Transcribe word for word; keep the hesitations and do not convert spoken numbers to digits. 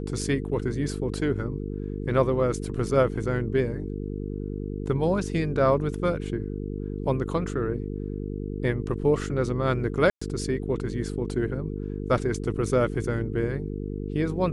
to seek what is useful to him, in other words, to preserve his own being, the more is he endowed with virtue. On the contrary, in proportion as a man neglects to seek what is useful to him, that is, to preserve his own being, he is wanting